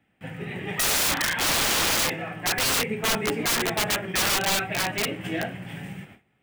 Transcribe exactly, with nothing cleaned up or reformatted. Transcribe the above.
Tapi dikondisikan kepada bendera Keratin, ya.